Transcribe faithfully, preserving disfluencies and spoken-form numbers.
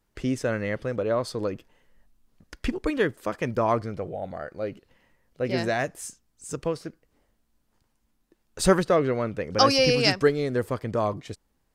peace on an airplane, but I also like people bring their fucking dogs into Walmart. Like, like yeah. is that supposed to? Service dogs are one thing, but oh, I see yeah, people yeah, just yeah. bringing in their fucking dog just